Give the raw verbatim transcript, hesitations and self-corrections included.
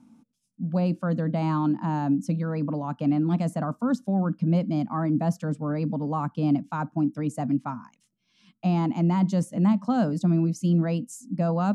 way further down, um, so you're able to lock in. And like I said, our first forward commitment, our investors were able to lock in at five point three seven five. And and that just and that closed. I mean, we've seen rates go up